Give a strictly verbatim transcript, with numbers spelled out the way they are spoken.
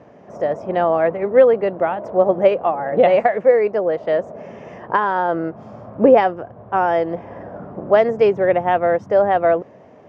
us, you know, are they really good brats? Well, they are. Yes. They are very delicious. Um, we have on Wednesdays, we're going to have our, still have our